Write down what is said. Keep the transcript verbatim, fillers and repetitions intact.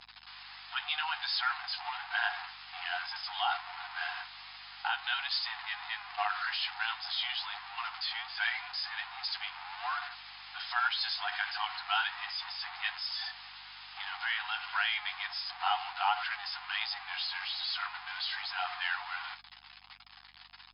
But you know what? Discernment's more than that. You know, it's, it's a lot more than that. I've noticed in, in, in our Christian realms, it's usually one of two things, and it needs to be more. The first is, like I talked about it, it's, it's against, you know, very left brain, against Bible doctrine. It's amazing. There's, there's discernment ministries out there where the